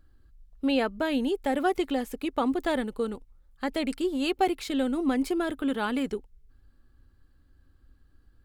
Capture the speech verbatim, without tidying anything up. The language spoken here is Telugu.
మీ అబ్బాయిని తర్వాతి క్లాసుకి పంపుతారనుకోను. అతడికి ఏ పరీక్షలోనూ మంచి మార్కులు రాలేదు.